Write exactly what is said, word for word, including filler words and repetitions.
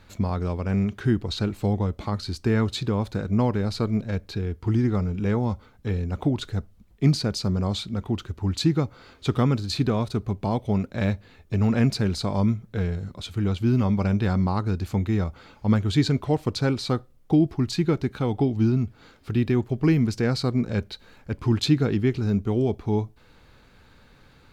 marked og hvordan køb og salg foregår i praksis, det er jo tit og ofte, at når det er sådan, at politikerne laver narkotika indsatser, men også narkotika politikker, så gør man det tit og ofte på baggrund af nogle antagelser om, og selvfølgelig også viden om, hvordan det er, markedet det fungerer. Og man kan jo sige sådan kort fortalt, så gode politikker, det kræver god viden, fordi det er jo et problem, hvis det er sådan, at, at politikker i virkeligheden beror på